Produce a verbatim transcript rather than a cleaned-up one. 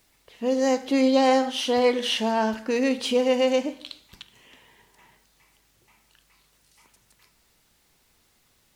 Que faisais-tu hier chez le charcutier?